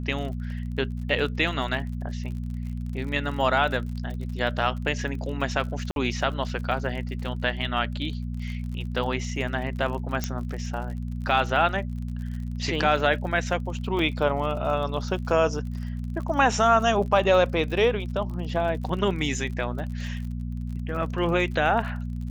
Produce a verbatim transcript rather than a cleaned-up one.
tenho... Eu, eu tenho não, né? Assim, eu e minha namorada, a gente já tá pensando em começar a construir, sabe? Nossa casa, a gente tem um terreno aqui. Então esse ano a gente tava começando a pensar em casar, né? Se Sim. casar e começar a construir, cara, uma, a nossa casa. E começar, né? O pai dela é pedreiro, então já economiza, então, né? Então aproveitar